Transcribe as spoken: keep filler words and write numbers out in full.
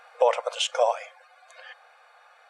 bottom of the sky.